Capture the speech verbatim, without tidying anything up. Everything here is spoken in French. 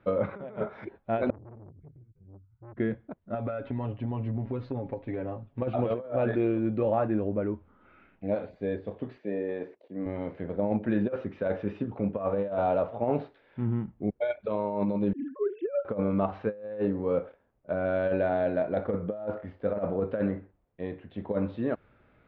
Euh, Ah, t'as- ok. Ah bah tu manges, tu manges du bon poisson en Portugal, hein. Moi je ah bah mange pas mal ouais, de, de dorade et de robalo. ouais, c'est surtout que c'est ce qui me fait vraiment plaisir, c'est que c'est accessible comparé à la France Mhm. ou même dans, dans des villes côtières comme Marseille ou euh, euh, la, la, la côte basque, et cetera, la Bretagne et tutti quanti.